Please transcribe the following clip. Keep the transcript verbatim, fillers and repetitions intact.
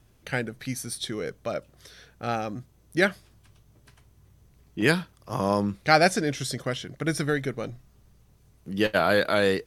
kind of pieces to it. But um, yeah. Yeah. Um, God, that's an interesting question, but it's a very good one. Yeah, I, I,